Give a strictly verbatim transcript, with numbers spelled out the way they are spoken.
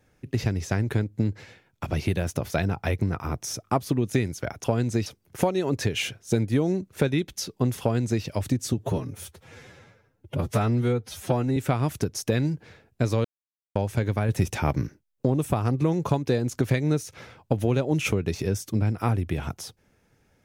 friedlicher nicht sein könnten, aber jeder ist auf seine eigene Art absolut sehenswert. Freuen sich, Fonny und Tisch sind jung, verliebt und freuen sich auf die Zukunft. Doch dann wird Fonny verhaftet, denn er soll die Frau vergewaltigt haben. Ohne Verhandlung kommt er ins Gefängnis, obwohl er unschuldig ist und ein Alibi hat.